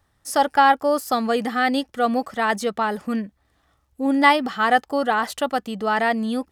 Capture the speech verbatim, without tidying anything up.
सरकारको संवैधानिक प्रमुख राज्यपाल हुन्। उनलाई भारतको राष्ट्रपतिद्वारा नियुक्त